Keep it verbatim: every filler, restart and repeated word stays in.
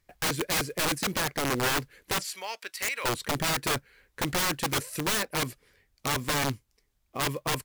as, as, as its impact on the world, that's small potatoes compared to compared to the threat of of um, of of